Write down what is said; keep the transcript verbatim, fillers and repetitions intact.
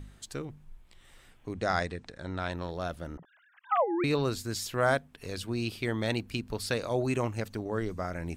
too, who died at nine eleven. Real is this threat, as we hear many people say, oh, we don't have to worry about anything.